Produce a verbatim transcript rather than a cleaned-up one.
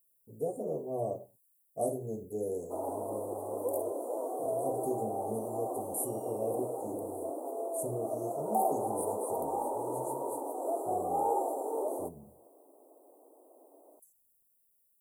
だからまあ、ある面で、ある程度の年齢との仕事があるっていうのは、その理由かなっていうふうに思ってるんですね。うん